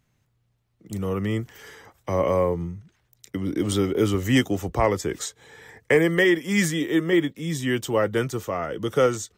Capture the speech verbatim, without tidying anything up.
You know what I mean? Uh, um, it was it was a it was a vehicle for politics, and it made easy it made it easier to identify because